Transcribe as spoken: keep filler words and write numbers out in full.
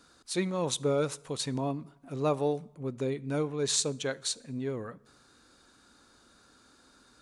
Seymour's birth put him on a level with the noblest subjects in Europe.